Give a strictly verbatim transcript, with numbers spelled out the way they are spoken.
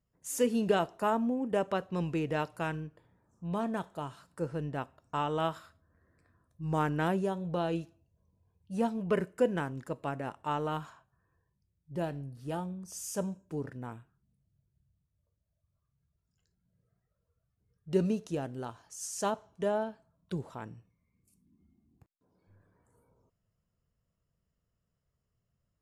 sehingga kamu dapat membedakan manakah kehendak Allah, mana yang baik, yang berkenan kepada Allah, dan yang sempurna. Demikianlah sabda Tuhan.